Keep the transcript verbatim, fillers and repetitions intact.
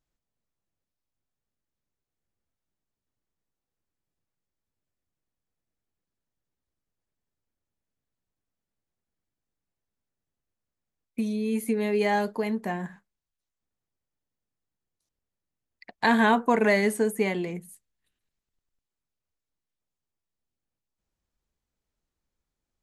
Sí, sí me había dado cuenta. Ajá, por redes sociales.